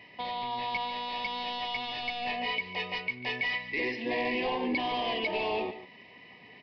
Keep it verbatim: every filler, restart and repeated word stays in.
is Leonardo.